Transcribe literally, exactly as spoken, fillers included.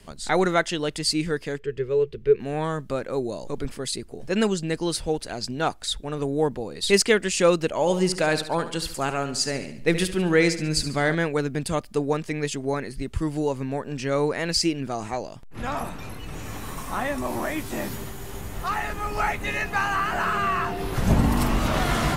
I would have actually liked to see her character developed a bit more, but oh well, hoping for a sequel. Then there was Nicholas Hoult as Nux, one of the war boys. His character showed that all of these guys aren't just flat out insane. They've just been raised in this environment where they've been taught that the one thing they should want is the approval of Immortan Joe and a seat in Valhalla. No! I am awaited! I am awaited in Valhalla!